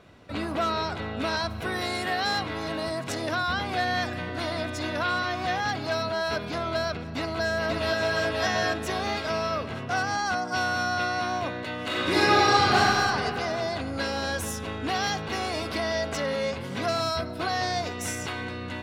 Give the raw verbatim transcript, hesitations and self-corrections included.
You are my freedom. You lift you higher, lift you higher. Your love, your love, your love, unending. Oh, oh, oh. You are alive in us. Nothing can take your place.